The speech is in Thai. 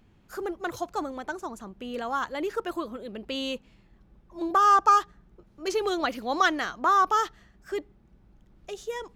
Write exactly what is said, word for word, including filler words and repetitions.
คือมันมันคบกับมึงมาตั้งสองสามปีแล้วอะแล้วนี่คือไปคุยกับคนอื่นเป็นปีมึงบ้าปะไม่ใช่มึงหมายถึงว่ามันอะบ้าปะคือไอ้เหี้ย